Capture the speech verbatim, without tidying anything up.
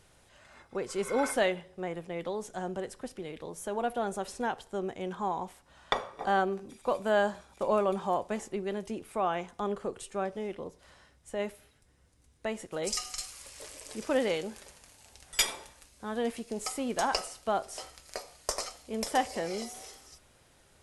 which is also made of noodles, um, but it's crispy noodles. So what I've done is I've snapped them in half. Um, got the, the oil on hot. Basically, we're going to deep fry uncooked dried noodles. So if, basically, you put it in. I don't know if you can see that, but in seconds,